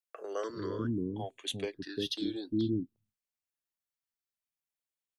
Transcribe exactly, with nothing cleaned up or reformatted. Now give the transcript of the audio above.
alumni, or prospective students.